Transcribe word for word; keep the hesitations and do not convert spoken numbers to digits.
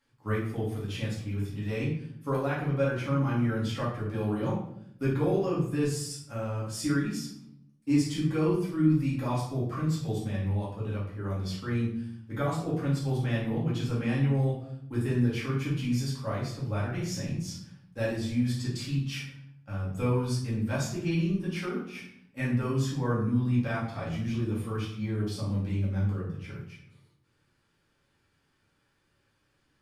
Grateful for the chance to be with you today. For a lack of a better term, I'm your instructor, Bill Reel. The goal of this uh, series is to go through the Gospel Principles Manual. I'll put it up here on the screen. The Gospel Principles Manual, which is a manual within the Church of Jesus Christ of Latter-day Saints that is used to teach uh, those investigating the church and those who are newly baptized, usually the first year of someone being a member of the church.